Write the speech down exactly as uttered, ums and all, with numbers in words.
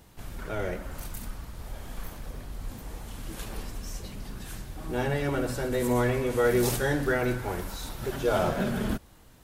All right. nine a m on a Sunday morning, you've already earned brownie points. Good job.